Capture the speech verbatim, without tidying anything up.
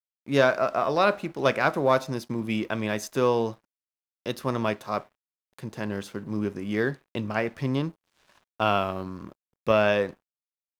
Yeah, a a lot of people like, after watching this movie, I mean, I still it's one of my top contenders for movie of the year, in my opinion. Um, but